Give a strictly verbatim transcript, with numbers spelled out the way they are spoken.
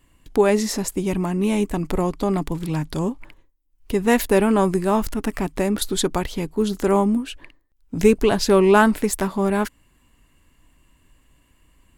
που έζησα στη Γερμανία ήταν πρώτον να ποδηλατώ και δεύτερον να οδηγάω αυτά τα κατέμ στους επαρχιακούς δρόμους δίπλα σε ολάνθιστα χωράφια.